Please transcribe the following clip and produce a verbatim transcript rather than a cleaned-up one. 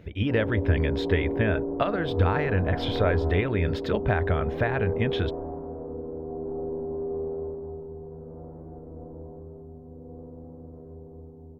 They eat everything and stay thin. Others diet and exercise daily and still pack on fat in inches.